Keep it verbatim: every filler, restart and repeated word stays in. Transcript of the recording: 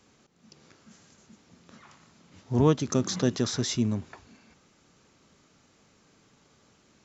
уроки как стать ассасином